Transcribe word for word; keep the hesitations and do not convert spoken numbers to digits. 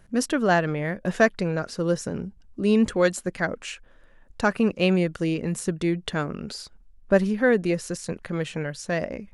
Mister Vladimir, affecting not to listen, leaned towards the couch, talking amiably in subdued tones, but he heard the assistant commissioner say,